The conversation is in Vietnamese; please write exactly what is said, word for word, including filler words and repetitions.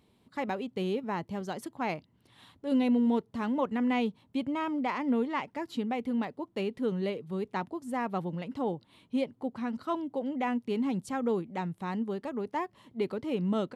khai báo y tế và theo dõi sức khỏe. Từ ngày mùng một tháng một năm nay, Việt Nam đã nối lại các chuyến bay thương mại quốc tế thường lệ với tám quốc gia và vùng lãnh thổ. Hiện Cục Hàng không cũng đang tiến hành trao đổi đàm phán với các đối tác để có thể mở các